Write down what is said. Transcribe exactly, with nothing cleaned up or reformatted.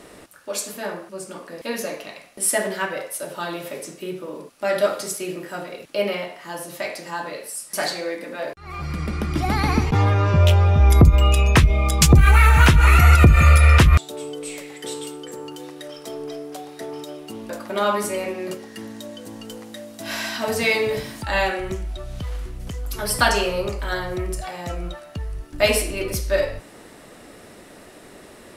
Watched the film. It was not good. It was okay. The Seven Habits of Highly Effective People by Doctor Stephen Covey. In it has effective habits. It's actually a really good book. When I was in, I was in, um, I was studying, and um, basically this book